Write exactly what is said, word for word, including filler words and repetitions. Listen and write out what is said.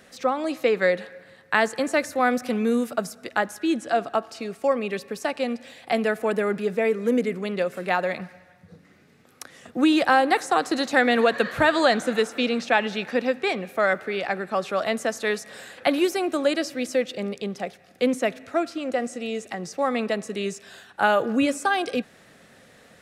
strongly favored, as insect swarms can move of sp at speeds of up to four meters per second, and therefore there would be a very limited window for gathering. We uh, next sought to determine what the prevalence of this feeding strategy could have been for our pre-agricultural ancestors, and using the latest research in insect, insect protein densities and swarming densities, uh, we assigned a